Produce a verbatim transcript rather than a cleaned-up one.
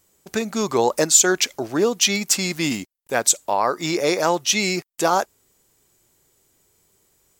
Open Google and search RealG T V. That's R E A L G dot